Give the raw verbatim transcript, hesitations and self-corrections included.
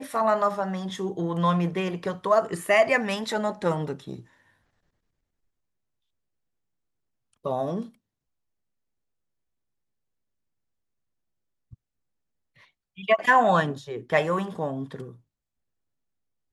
falar novamente o, o nome dele, que eu tô seriamente anotando aqui. Bom, ele é da onde? Que aí eu encontro.